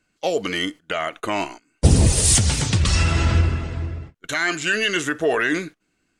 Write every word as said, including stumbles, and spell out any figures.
albany dot com. The Times-Union is reporting